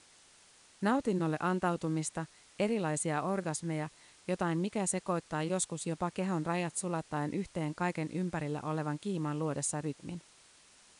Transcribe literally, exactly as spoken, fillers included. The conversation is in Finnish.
Nautinnolle antautumista, erilaisia orgasmeja, jotain mikä sekoittaa joskus jopa kehon rajat sulattaen yhteen kaiken ympärillä olevan kiiman luodessa rytmin.